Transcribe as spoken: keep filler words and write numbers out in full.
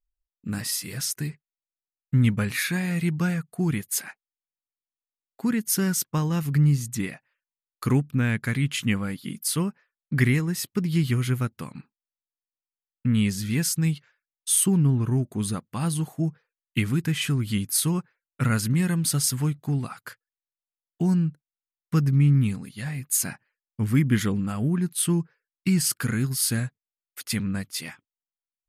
насесты, небольшая рябая курица. Курица спала в гнезде. Крупное коричневое яйцо грелось под ее животом. Неизвестный сунул руку за пазуху и вытащил яйцо размером со свой кулак. Он подменил яйца, выбежал на улицу и скрылся в темноте.